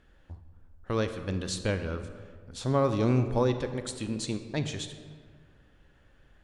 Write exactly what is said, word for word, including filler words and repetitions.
Her life had been despaired of, and some of the young Polytechnic students seemed anxious to